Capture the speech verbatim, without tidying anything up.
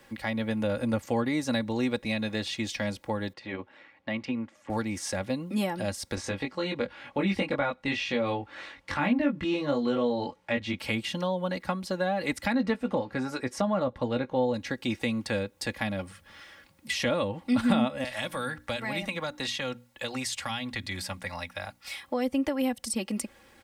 kind of in the in the forties, and I believe at the end of this she's transported to nineteen forty-seven yeah. uh, specifically. But what do you think about this show kind of being a little educational when it comes to that? It's kind of difficult because it's, it's somewhat a political and tricky thing to to kind of show mm-hmm. uh, ever. But right. what do you think about this show at least trying to do something like that? Well, I think that we have to take into